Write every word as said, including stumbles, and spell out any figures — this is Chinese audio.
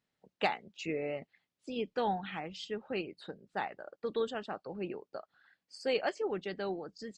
感觉悸动还是会存在的，多多少少都会有的。所以而且我觉得我之